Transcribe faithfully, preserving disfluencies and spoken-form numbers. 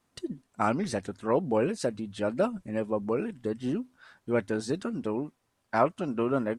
Amis had to throw bullets at each other, and if a bullet hit you, you had to sit and do, out and do the next